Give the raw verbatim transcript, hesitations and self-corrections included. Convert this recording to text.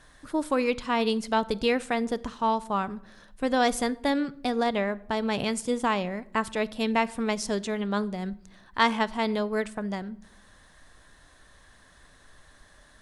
Thankful for your tidings about the dear friends at the Hall Farm, for though I sent them a letter by my aunt's desire, after I came back from my sojourn among them, I have had no word from them.